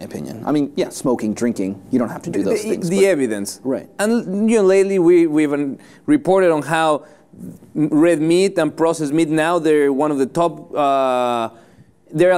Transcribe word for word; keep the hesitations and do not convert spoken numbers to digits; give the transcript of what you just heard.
opinion. I mean, yeah, smoking, drinking, you don't have to do those the, things. The evidence. Right. And you know, lately we, we've reported on how red meat and processed meat now, they're one of the top, uh, they're